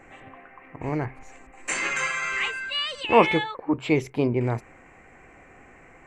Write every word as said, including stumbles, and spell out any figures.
Una. Nu știu cu ce skin din asta.